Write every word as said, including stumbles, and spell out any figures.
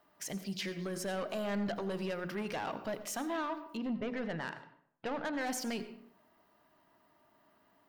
and featured Lizzo and Olivia Rodrigo, but somehow even bigger than that. Don't underestimate